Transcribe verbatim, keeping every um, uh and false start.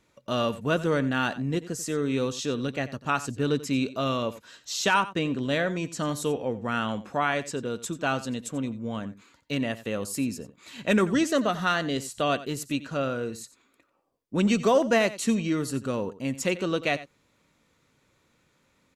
of whether or not Nick Caserio should look at the possibility of shopping Laremy Tunsil around prior to the two thousand twenty-one N F L season. And the reason behind this thought is because when you go back two years ago and take a look at